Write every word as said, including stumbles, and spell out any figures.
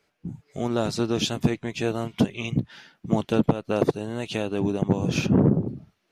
اون لحظه داشتم فکر میکردم تا این مدت بدرفتاری نکرده بودم باهاش